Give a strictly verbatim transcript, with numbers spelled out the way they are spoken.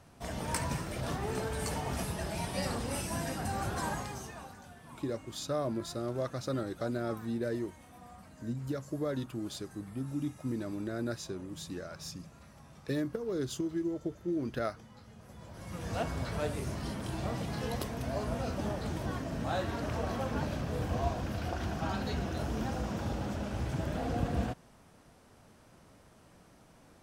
Kila ku ssaawa musanvu akasana we kanaaviirayo lijja kuba lituuse ku diguli kumi na munaana Selusiyasi. Empewo esuubirwa okukunta.